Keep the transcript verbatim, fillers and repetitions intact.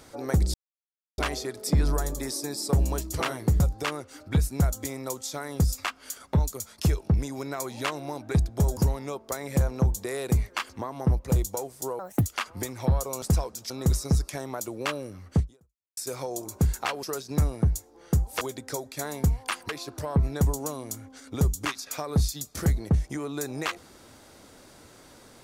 Make a change, shed the tears right this and so much pain. I done, blessed not being no chains. Uncle killed me when I was young, mom blessed the boy growing up, I ain't have no daddy. My mama played both roles. Been hard on us, talk to niggas since I came out the womb. Said hold, I would trust none. With the cocaine, they should probably never run. Little bitch holler she pregnant, you a little net.